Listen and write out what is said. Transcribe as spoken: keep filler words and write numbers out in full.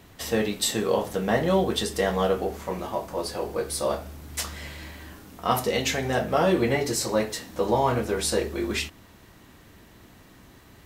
thirty-two of the manual, which is downloadable from the HotPods Help website. After entering that mode, we need to select the line of the receipt we wish